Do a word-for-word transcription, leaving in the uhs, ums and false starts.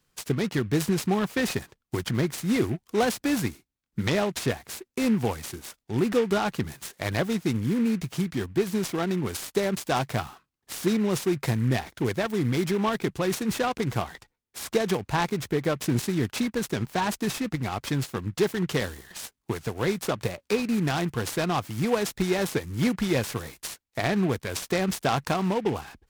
to make your business more efficient, which makes you less busy. Mail checks, invoices, legal documents, and everything you need to keep your business running with Stamps dot com. Seamlessly connect with every major marketplace and shopping cart. Schedule package pickups and see your cheapest and fastest shipping options from different carriers, with the rates up to eighty-nine percent off U S P S and U P S rates. And with the Stamps dot com mobile app,